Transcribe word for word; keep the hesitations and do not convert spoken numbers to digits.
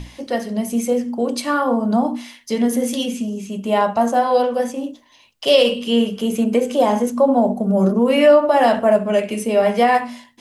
situaciones si se escucha o no. Yo no sé si, si, si te ha pasado algo así, que, que, que sientes que haces como, como ruido para, para, para que se vaya.